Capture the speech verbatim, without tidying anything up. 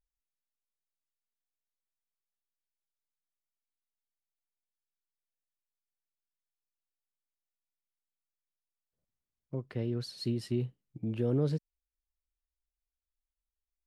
Ok, o- sí, sí. Yo no sé.